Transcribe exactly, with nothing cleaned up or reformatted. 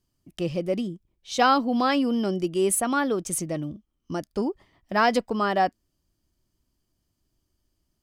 ಕ್ಕೆ ಹೆದರಿ ಷಾ ಹುಮಾಯೂನ್‌ನೊಂದಿಗೆ ಸಮಾಲೋಚಿಸಿದನು ಮತ್ತು ರಾಜಕುಮಾರ